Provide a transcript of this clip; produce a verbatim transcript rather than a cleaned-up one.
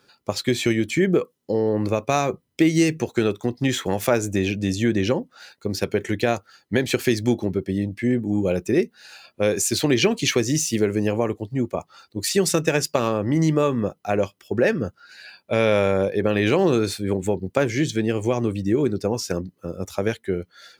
Parce que sur YouTube, on ne va pas payer pour que notre contenu soit en face des, des yeux des gens, comme ça peut être le cas, même sur Facebook, on peut payer une pub ou à la télé. Euh, ce sont les gens qui choisissent s'ils veulent venir voir le contenu ou pas. Donc, si on ne s'intéresse pas un minimum à leurs problèmes, euh, et ben les gens ne euh, vont, vont pas juste venir voir nos vidéos, et notamment, c'est un, un, un travers que,